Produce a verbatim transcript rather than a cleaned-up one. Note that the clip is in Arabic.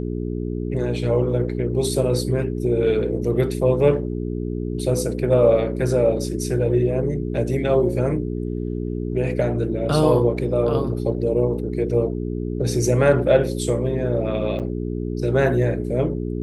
ماشي هقول لك. بص انا سمعت ذا جود فاذر، مسلسل كده كذا سلسلة ليه، يعني قديم قوي فاهم. بيحكي عن اه. العصابة كده اه. والمخدرات وكده، بس زمان في ألف وتسعمية، زمان يعني فاهم.